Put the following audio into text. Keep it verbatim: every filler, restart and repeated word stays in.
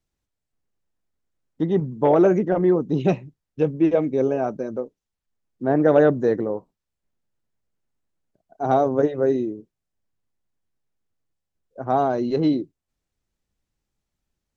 क्योंकि बॉलर की कमी होती है जब भी हम खेलने आते हैं तो। मैंने कहा भाई अब देख लो। हाँ वही वही। हाँ यही।